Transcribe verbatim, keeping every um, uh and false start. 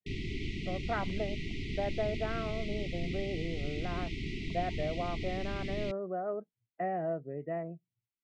So probably that they don't even realize that they're walking on a new road every day.